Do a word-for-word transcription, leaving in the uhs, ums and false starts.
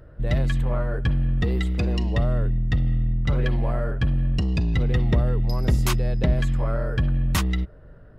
That's twerk, bitch, put in work, put in work, put in work, wanna see that ass twerk.